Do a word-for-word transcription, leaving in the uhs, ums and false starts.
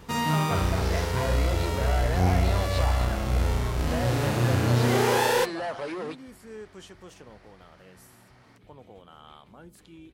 プッシュプッシュのコーナーです。このコーナー毎月